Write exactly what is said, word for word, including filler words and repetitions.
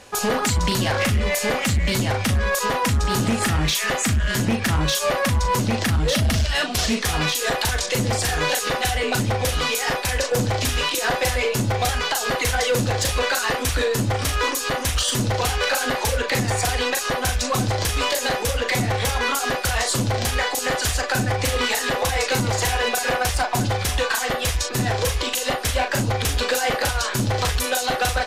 Vikas, Vikas, Vikas, Vikas. हटते थे सड़क किनारे माँ की बोली है खड़ो दिल की है प्यारे मानता हूँ तेरा योग जब का रुक रुक रुक सुन बात कान खोल के सारी मैं को ना जुआ भी तेरा बोल के राम राम का है सुन मैं को ना चस्का मैं तेरी हलवाए का सारे मगर वैसा दूध खाइए मैं रोटी के लिए पिया कर दूध गाय का तू ना लगा